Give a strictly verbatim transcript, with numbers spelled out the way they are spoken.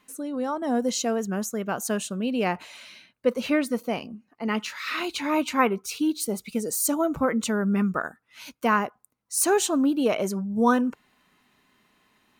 We all know the show is mostly about social media, but the, here's the thing. And I try, try, try to teach this because it's so important to remember that social media is one